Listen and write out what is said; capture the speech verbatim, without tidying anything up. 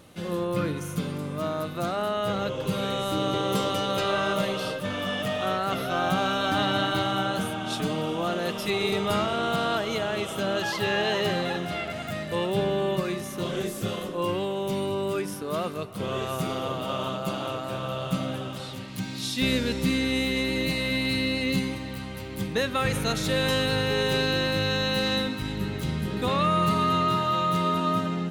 Oy so avakaish achas shualati ma'ayis Hashem. Oy so oy so avakaish shivti bevayis Hashem.